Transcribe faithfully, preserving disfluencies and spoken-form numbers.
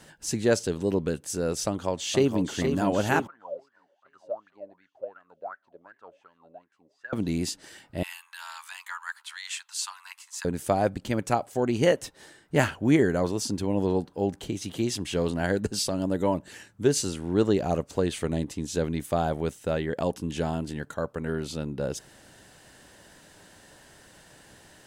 suggestive a little bit. It's a song called Shaving Cream. Shaving, now, what happened was the song began to be played on the Doctor Demento show in the nineteen seventies, and uh, Vanguard Records reissued the song in nineteen seventy-five, became a top forty hit. Yeah, weird. I was listening to one of the old, old Casey Kasem shows, and I heard this song on there going, this is really out of place for nineteen seventy-five with uh, your Elton Johns and your Carpenters and... Uh,